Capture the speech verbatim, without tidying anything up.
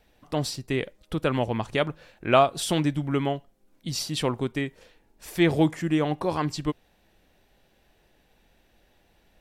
intensité totalement remarquable. Là, son dédoublement ici sur le côté fait reculer encore un petit peu.